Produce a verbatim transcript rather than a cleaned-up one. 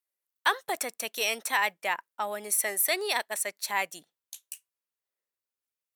An fatattaki ‘yan ta'adda a wani sansani a ƙasar Chadi.